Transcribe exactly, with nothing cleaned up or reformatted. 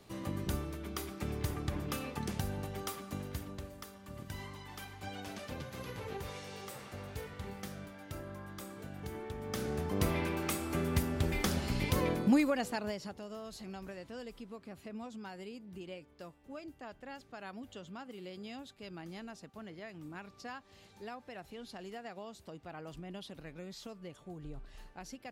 Muy buenas tardes a todos. En nombre de todo el equipo que hacemos Madrid Directo. Cuenta atrás para muchos madrileños que mañana se pone ya en marcha la operación salida de agosto y para los menos el regreso de julio. Así que